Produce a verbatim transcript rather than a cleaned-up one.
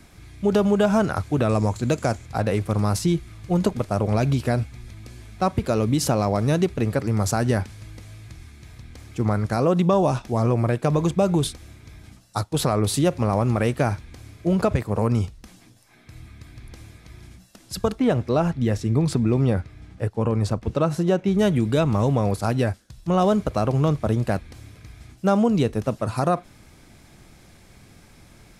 Mudah-mudahan aku dalam waktu dekat ada informasi untuk bertarung lagi kan. Tapi kalau bisa lawannya di peringkat lima saja. Cuman kalau di bawah, walau mereka bagus-bagus, aku selalu siap melawan mereka, ungkap Eko Roni. Seperti yang telah dia singgung sebelumnya, Eko Roni Saputra sejatinya juga mau-mau saja melawan petarung non peringkat. Namun dia tetap berharap